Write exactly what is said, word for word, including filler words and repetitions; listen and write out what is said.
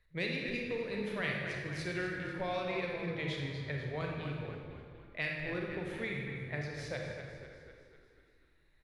Many people in France consider equality of conditions as one evil, and political freedom as a second.